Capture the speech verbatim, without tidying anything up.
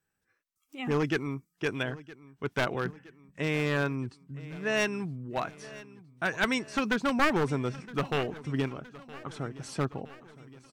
Yeah. Really getting getting there really getting, with that word. Really getting, and and then what? I, I mean, so there's no marbles in the the hole to begin with. I'm sorry, the circle.